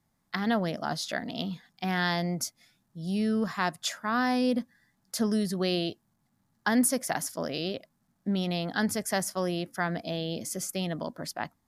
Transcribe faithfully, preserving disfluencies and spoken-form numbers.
and a weight loss journey, and you have tried to lose weight unsuccessfully, meaning unsuccessfully from a sustainable perspective.